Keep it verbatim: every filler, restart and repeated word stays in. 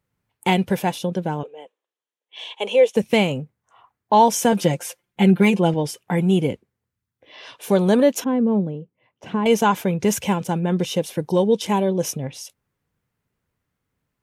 and professional development. And here's the thing. All subjects and grade levels are needed. For a limited time only, T I E is offering discounts on memberships for Global Chatter listeners.